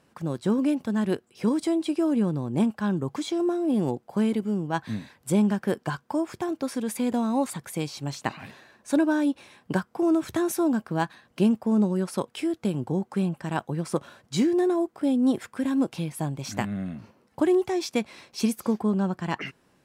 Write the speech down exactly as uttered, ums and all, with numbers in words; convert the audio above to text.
の上限となる標準授業料の年間ろくじゅうまんえんを超える分は、うん、全額学校負担とする制度案を作成しました、はい、その場合学校の負担総額は現行のおよそ きゅうてんごおくえんからおよそじゅうななおくえんに膨らむ計算でした、うん、これに対して私立高校側から